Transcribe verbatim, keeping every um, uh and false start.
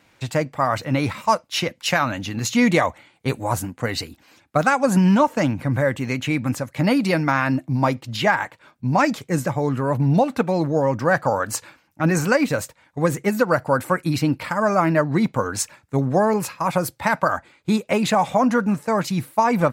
to take part in a hot chip challenge in the studio. It wasn't pretty. But that was nothing compared to the achievements of Canadian man Mike Jack. Mike is the holder of multiple world records, and his latest was is the record for eating Carolina Reapers, the world's hottest pepper. He ate one hundred thirty-five of